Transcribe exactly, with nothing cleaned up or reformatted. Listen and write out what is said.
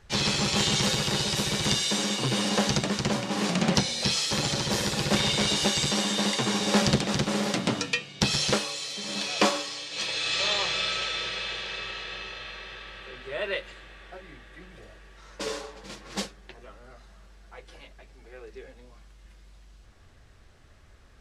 Forget it. How do you do that? I don't know. I can't. I can barely do it anymore.